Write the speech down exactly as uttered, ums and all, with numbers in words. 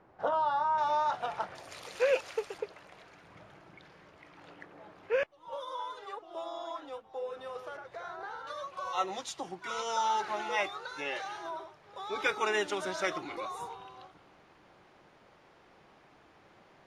あのもうちょっと補強を考えてもう一回これで挑戦したいと思います。